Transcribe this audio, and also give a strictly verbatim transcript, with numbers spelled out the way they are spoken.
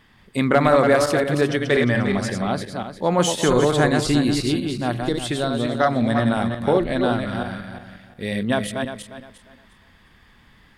Είναι πράγματα τα οποία σκέφτονται και περιμένουν μας εμάς, όμως θεωρώ σαν εισήγηση να αρκέψει να τον κάνουμε ένα poll, μια